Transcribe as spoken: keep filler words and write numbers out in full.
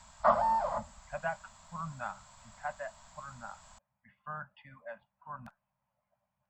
Kadakpurna and Kadakpurna, referred to as Purna.